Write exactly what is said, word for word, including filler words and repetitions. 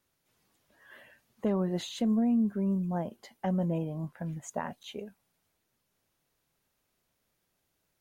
There was a shimmering green light emanating from the statue.